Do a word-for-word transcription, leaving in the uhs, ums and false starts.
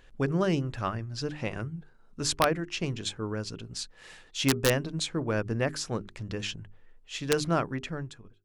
When laying time is at hand, the spider changes her residence. She abandons her web in excellent condition. She does not return to it.